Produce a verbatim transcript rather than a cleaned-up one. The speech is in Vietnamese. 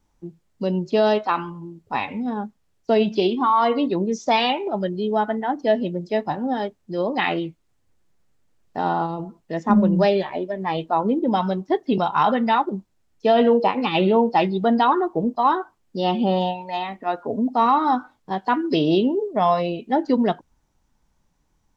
Mình chơi tầm khoảng ờ, tùy chị thôi, ví dụ như sáng mà mình đi qua bên đó chơi thì mình chơi khoảng ờ, nửa ngày. Ờ, Rồi Ừ. xong mình quay lại bên này, còn nếu như mà mình thích thì mà ở bên đó mình chơi luôn cả ngày luôn, tại vì bên đó nó cũng có nhà hàng nè, rồi cũng có ờ, tắm biển, rồi nói chung là